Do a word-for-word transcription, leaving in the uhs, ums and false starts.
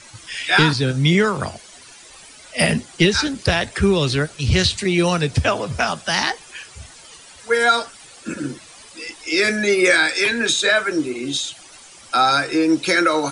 yeah. is a mural. And isn't that cool? Is there any history you want to tell about that? Well, in the uh, in the seventies, uh, in Kent, Ohio,